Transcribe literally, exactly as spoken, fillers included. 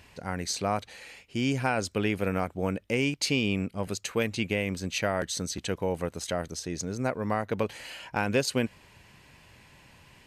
Arnie Slot. He has, believe it or not, won eighteen of his twenty games in charge since he took over at the start of the season. Isn't that remarkable? And this win